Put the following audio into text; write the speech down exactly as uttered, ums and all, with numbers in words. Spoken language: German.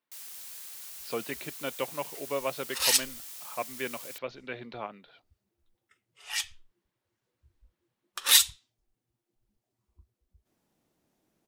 Sollte Kidner doch noch Oberwasser bekommen, haben wir noch etwas in der Hinterhand.